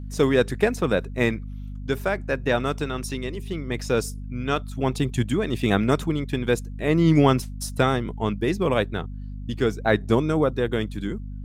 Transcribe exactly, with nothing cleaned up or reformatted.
So we had to cancel that. And the fact that they're not announcing anything makes us not wanting to do anything. I'm not willing to invest anyone's time on baseball right now because I don't know what they're going to do.